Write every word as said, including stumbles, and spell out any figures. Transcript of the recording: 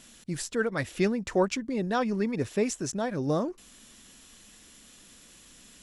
You've stirred up my feeling, tortured me, and now you leave me to face this night alone?